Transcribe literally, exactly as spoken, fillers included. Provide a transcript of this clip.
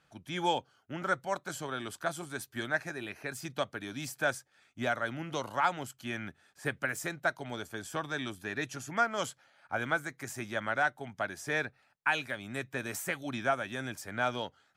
Ejecutivo un reporte sobre los casos de espionaje del ejército a periodistas y a Raimundo Ramos, quien se presenta como defensor de los derechos humanos, además de que se llamará a comparecer al Gabinete de Seguridad allá en el Senado